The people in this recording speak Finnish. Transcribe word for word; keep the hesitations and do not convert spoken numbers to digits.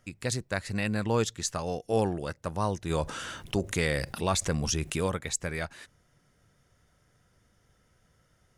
käsittääkseni ennen Loiskista ole ollut, että valtio tukee lastenmusiikkiorkesteria.